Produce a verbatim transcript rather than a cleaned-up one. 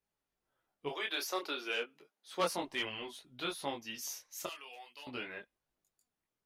Rue de Sainte-Eusèbe, soixante et onze, deux cent dix Saint-Laurent-d'Andenay